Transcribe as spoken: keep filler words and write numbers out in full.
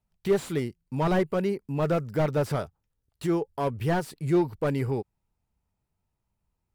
त्यसले मलाई पनि मद्दत गर्दछ, त्यो अभ्यास योग पनि हो।